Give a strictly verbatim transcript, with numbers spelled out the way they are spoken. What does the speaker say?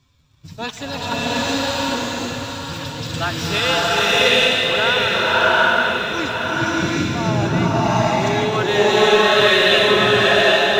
লাগছে লাগছে